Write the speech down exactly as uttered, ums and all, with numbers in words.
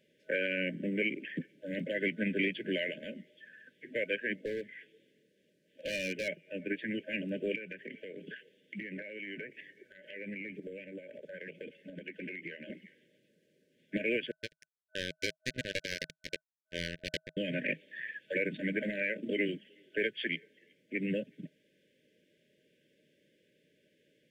മുതൽ പ്രാഗൽഭ്യം തെളിയിച്ചിട്ടുള്ള ആളാണ്. ഇപ്പൊ അദ്ദേഹം ഇപ്പോ ഇതാ ദൃശ്യങ്ങൾ കാണുന്ന പോലെ അദ്ദേഹം ഇപ്പോ ഗംഗാവലിയുടെ ആഴങ്ങളിലേക്ക് പോകാനുള്ള തയ്യാറെടുപ്പ് നടത്തിക്കൊണ്ടിരിക്കുകയാണ്. മറുവശത്ത് വളരെ സമഗ്രമായ ഒരു തിരച്ചിൽ ഇന്ന്